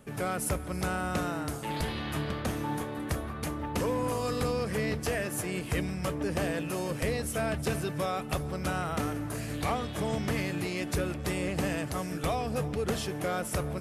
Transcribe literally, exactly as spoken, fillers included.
का सपना ओ लोहे जैसी हिम्मत है, लोहे सा जज्बा अपना, आंखों में लिए चलते हैं हम लौह पुरुष का सपना।